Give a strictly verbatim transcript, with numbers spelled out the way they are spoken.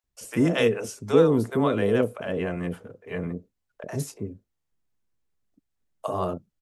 بس في هي بس الدول الدول المسلمة المسلمة قليلة قليلة في في يعني في يعني في آسيا. اه